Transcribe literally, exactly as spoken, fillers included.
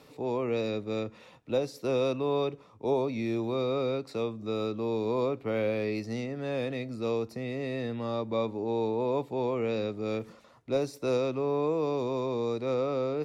forever. Bless the Lord, all you works of the Lord. Praise him and exalt him above all forever. Bless the Lord.